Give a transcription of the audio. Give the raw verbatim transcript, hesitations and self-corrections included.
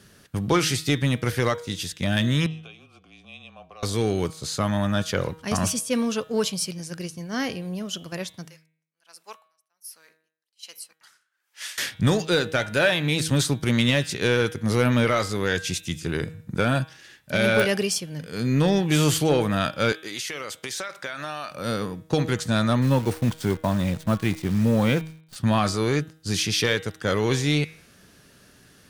в большей степени профилактически. Они дают загрязнениям образовываться с самого начала. А если что... система уже очень сильно загрязнена, и мне уже говорят, что надо ехать на разборку, на станцию и очищать все? Ну, тогда имеет смысл применять э, так называемые разовые очистители, да? Они более агрессивны. Ну, безусловно. Еще раз, присадка, она комплексная, она много функций выполняет. Смотрите, моет, смазывает, защищает от коррозии,